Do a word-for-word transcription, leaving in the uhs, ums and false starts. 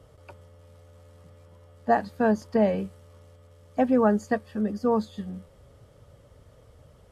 That first day, everyone slept from exhaustion.